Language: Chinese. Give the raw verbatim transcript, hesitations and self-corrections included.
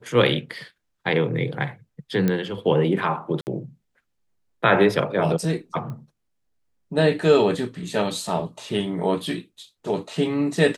Drake， 还有那个哎，真的是火得一塌糊涂，大街小巷哇，都这放。那个我就比较少听，我最我听这些